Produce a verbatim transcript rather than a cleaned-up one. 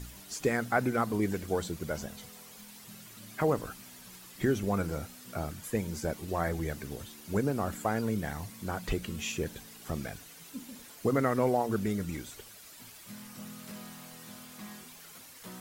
stand. I do not believe that divorce is the best answer. However, here's one of the um, things that why we have divorce. Women are finally now not taking shit from men. Women are no longer being abused.